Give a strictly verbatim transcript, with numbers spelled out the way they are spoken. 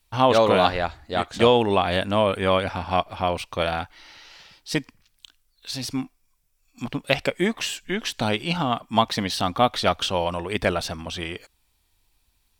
hauskoja. Joululahja-jakso. Joululahja, no joo, ihan ha- hauskoja. Sitten siis, mutta ehkä yksi, yksi tai ihan maksimissaan kaksi jaksoa on ollut itsellä semmoisia